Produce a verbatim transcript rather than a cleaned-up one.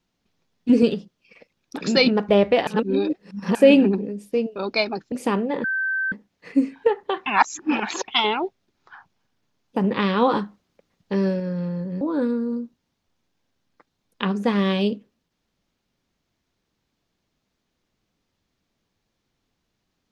Mặt xinh. Mặt đẹp ấy ạ. Ừ. Xinh, xinh, Ok, mặt xinh xắn ạ. áo, áo. Xắn áo ạ. Ờ, áo, ờ, áo dài.